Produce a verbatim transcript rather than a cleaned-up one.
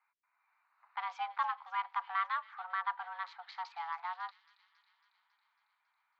Presenta la coberta plana formada per una successió de lloses